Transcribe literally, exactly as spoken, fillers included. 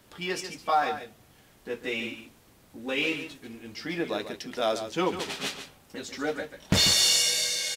P S T five that they lathed and, and treated like a two thousand two. It's terrific.